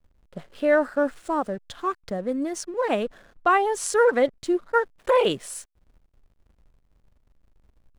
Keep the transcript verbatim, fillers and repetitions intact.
to hear her father talked of in this way by a servant to her face.